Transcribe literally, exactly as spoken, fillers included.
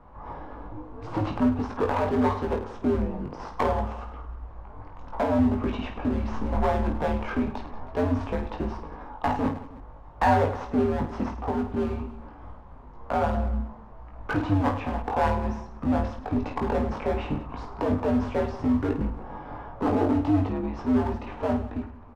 And Purpose had a lot of experience of um, the British police and the way that they treat demonstrators. I think our experience is probably um, pretty much on a par with most political demonstrations, demonstrators in Britain. But what we do do is we always defend people.